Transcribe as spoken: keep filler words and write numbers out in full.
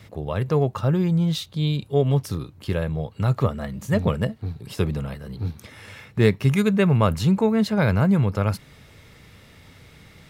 こう割とこう軽い認識を持つ嫌いもなくはないんですね、これね、うん、人々の間に、うん、で結局でもまあ人口減社会が何をもたらす